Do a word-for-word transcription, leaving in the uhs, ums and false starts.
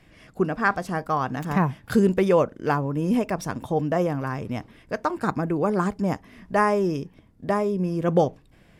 คุณภาพประชากรนะคะคืนประโยชน์เหล่านี้ให้กับสังคมได้อย่างไรเนี่ยก็ต้องกลับมาดูว่ารัฐเนี่ยได้ได้มีระบบ